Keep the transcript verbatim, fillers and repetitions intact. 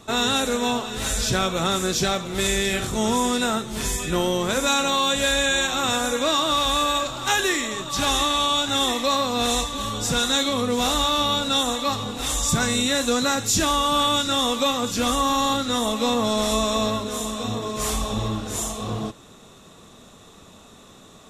اروا شب همه شب میخونن نوحه برای اروا علی جان آقا سن قربان آقا سید ولد جان آقا جان آقا